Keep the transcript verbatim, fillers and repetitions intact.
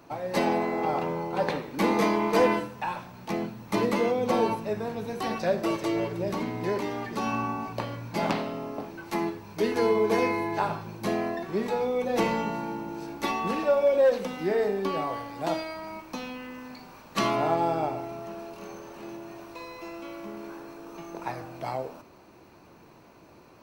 I bow.